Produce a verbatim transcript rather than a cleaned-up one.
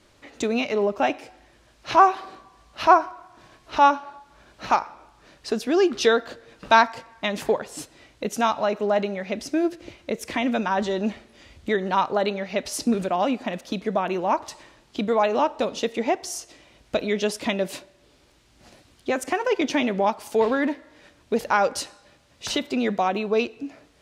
doing it, it'll look like ha, ha, ha, ha. So it's really jerk back and forth. It's not like letting your hips move. It's kind of imagine you're not letting your hips move at all. You kind of keep your body locked. Keep your body locked, don't shift your hips, but you're just kind of, yeah, it's kind of like you're trying to walk forward without shifting your body weight